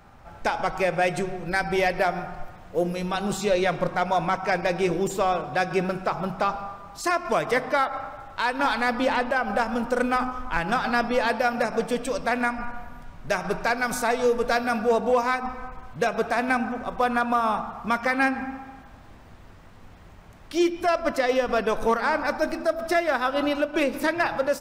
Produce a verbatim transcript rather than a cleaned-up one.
tak pakai baju. Nabi Adam, umi manusia yang pertama makan daging rusa, daging mentah-mentah. Siapa cakap anak Nabi Adam dah menternak, anak Nabi Adam dah bercucuk tanam, dah bertanam sayur, bertanam buah-buahan, dah bertanam apa nama makanan? Kita percaya pada Quran atau kita percaya hari ini lebih sangat pada